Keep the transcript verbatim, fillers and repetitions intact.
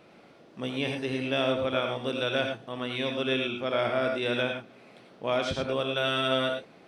من يهده الله فلا مضل له ومن يضلل فلا هادي له وأشهد أن لا